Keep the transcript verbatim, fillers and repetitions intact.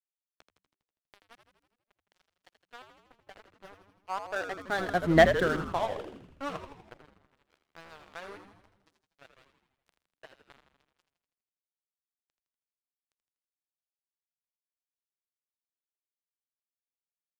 Offer a ton of nectar and pollen. Oh.